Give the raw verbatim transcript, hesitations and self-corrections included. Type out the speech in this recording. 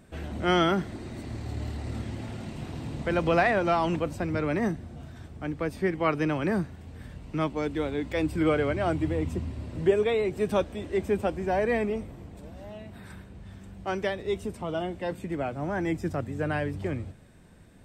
पहिला बोलायो ल आउनुपर्छ शनिबार भन्यो अनि पछि फेरि पर्दैन भन्यो नपऱ्यो भनेर क्यान्सल गर्यो भने अन्तिममा एक सय बेलुकै एक सय छत्तिस एक सय छत्तिस आयो अरे अनि अनि त्यहाँदेखि एक सय छजनाको क्यापेसिटी भएको ठाउँमा अनि एक सय छत्तिसजना आएपछि के हुने